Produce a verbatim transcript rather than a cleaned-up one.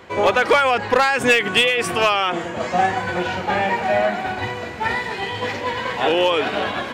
Вот такой вот праздник, действо. Вот.